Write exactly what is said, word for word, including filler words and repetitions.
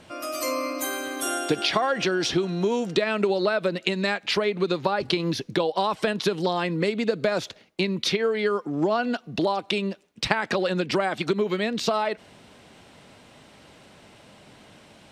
The Chargers, who moved down to eleven in that trade with the Vikings, go offensive line, maybe the best interior run blocking tackle in the draft. You can move him inside.